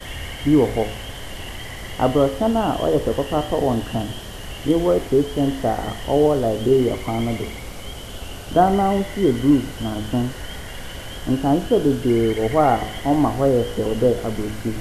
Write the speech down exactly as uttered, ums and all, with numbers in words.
bi wɔ hɔ. Aborɔsan a ɔyɛ fɛ papaapa wɔ Nkran Railway Trade Center a ɔwɔ Liberia kwan no do. Dan no ahosuo yɛ blue na nson. Nkanso bebree wɔ hɔ a ɔma hɔ yɛ fɛ dɛ aborɔkyiri.